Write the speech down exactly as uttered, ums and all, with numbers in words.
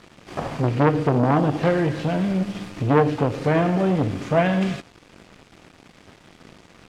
the gift of monetary things, the gift of family and friends,